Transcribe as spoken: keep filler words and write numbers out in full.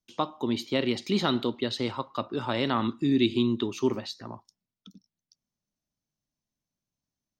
pakkumist järjest lisandub ja see hakkab üha enam üürihindu survestama.